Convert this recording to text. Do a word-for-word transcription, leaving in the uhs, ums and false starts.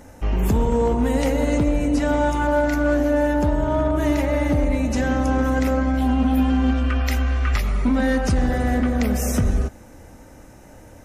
वो मेरी जान है, वो मेरी जानम, मैं चैन से